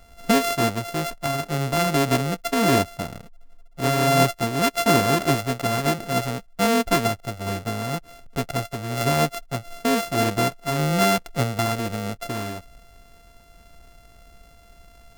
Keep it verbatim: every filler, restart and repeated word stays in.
These services are embodied in material form, whereas the lecturer is regarded as an unproductive laborer because the results of his labor are not embodied in material.